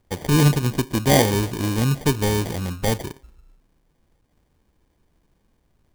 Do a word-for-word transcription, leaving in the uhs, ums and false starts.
For three hundred fifty dollars, rent surveys and a budget.